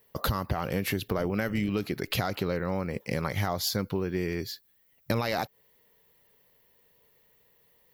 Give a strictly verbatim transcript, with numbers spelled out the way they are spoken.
a compound interest, but like whenever you look at the calculator on it and like how simple it is, and like I